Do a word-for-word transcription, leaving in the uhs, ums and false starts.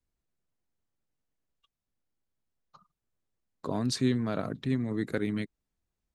कौन सी मराठी मूवी का रीमेक?